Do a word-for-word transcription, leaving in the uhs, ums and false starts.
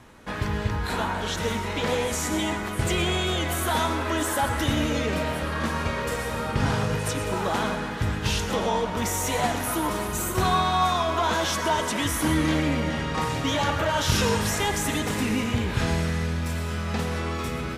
Каждой песни птицам высоты нам тепла, чтобы сердцу снова ждать весны. Я прошу всех святых